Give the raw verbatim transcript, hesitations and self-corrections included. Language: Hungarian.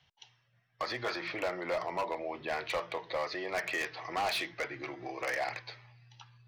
Az igazi fülemüle a maga módján csattogta az énekét, a másik pedig rugóra járt.